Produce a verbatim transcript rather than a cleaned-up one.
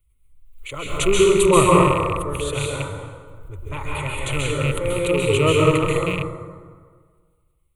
Shot two to its mark, first set, with back half turn, failed to observe